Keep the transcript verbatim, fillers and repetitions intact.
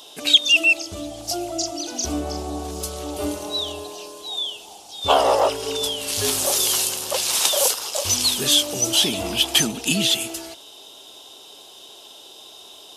This all seems too easy.